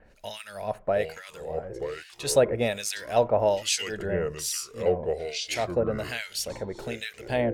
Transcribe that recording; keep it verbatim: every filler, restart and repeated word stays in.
on or off bike or otherwise. Just like, again, is there alcohol, sugar drinks, you know, chocolate in the house? Like, have we cleaned out the pantry?